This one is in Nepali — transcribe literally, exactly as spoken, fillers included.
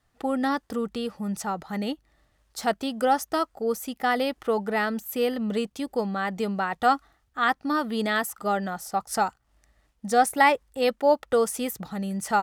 पूर्ण त्रुटि हुन्छ भने, क्षतिग्रस्त कोशिकाले प्रोग्राम सेल मृत्युको माध्यमबाट आत्मविनाश गर्न सक्छ, जसलाई एपोप्टोसिस भनिन्छ।